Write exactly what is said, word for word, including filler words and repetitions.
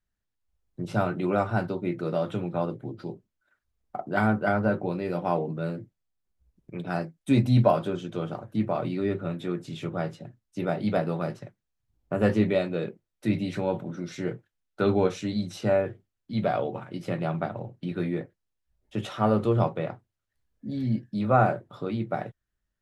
你像流浪汉都可以得到这么高的补助，啊然而然而在国内的话，我们你看最低保就是多少？低保一个月可能只有几十块钱，几百一百多块钱。那在这边的最低生活补助是德国是一千一百欧吧，一千两百欧一个月，这差了多少倍啊？一一万和一百